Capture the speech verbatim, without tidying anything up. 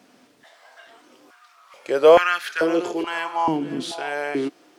گدا رفتم خونه امام حسین